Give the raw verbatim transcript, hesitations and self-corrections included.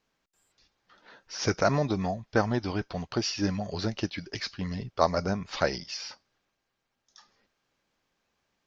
Cet amendement permet de répondre précisément aux inquiétudes exprimées par Madame Fraysse.